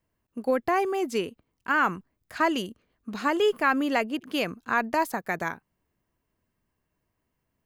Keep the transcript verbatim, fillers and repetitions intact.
ᱜᱚᱴᱟᱭ ᱢᱮ ᱡᱮ ᱟᱢ ᱠᱷᱟᱹᱞᱤ ᱵᱷᱟᱹᱞᱤ ᱠᱟᱹᱢᱤ ᱞᱟᱹᱜᱤᱫ ᱜᱮᱢ ᱟᱨᱫᱟᱥ ᱟᱠᱟᱫᱟ ᱾